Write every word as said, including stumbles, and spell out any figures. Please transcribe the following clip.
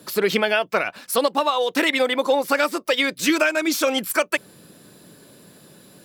する暇があったらそのパワーをテレビのリモコンを探すっていう重大なミッションに使って